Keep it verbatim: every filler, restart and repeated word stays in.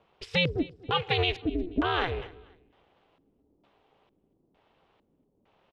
See, something is on.